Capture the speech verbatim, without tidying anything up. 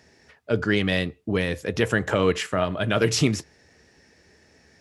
agreement with a different coach from another team's